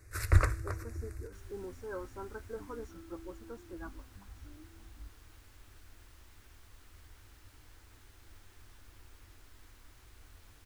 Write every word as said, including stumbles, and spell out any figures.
Estos sitios y museos son reflejo de sus propósitos pedagógicos.